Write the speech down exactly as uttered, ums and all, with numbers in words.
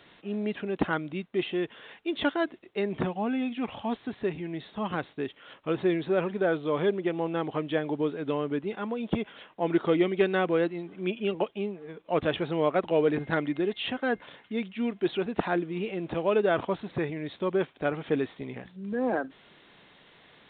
این میتونه تمدید بشه. این چقدر انتقال یک جور خاص صهیونیست‌ها هستش. حالا صهیونیست‌ها در حالی که در ظاهر میگن ما نمیخوایم جنگو باز ادامه بدیم، اما اینکه آمریکایی‌ها میگن نه باید این این این آتش‌بس موقت قابلیت تمدید داره، چقدر یک جور به صورت تلویحی انتقال درخواست صهیونیست‌ها به طرف فلسطینی هست. نه